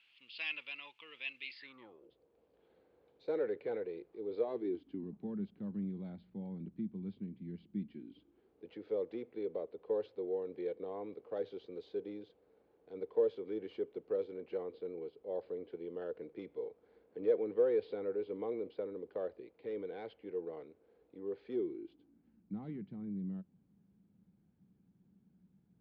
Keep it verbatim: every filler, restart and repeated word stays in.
from Sander Van Oker of N B C News. Senator Kennedy, it was obvious to reporters covering you last fall and to people listening to your speeches that you felt deeply about the course of the war in Vietnam, the crisis in the cities, and the course of leadership that President Johnson was offering to the American people. And yet when various senators, among them Senator McCarthy, came and asked you to run, you refused. Now you're telling the American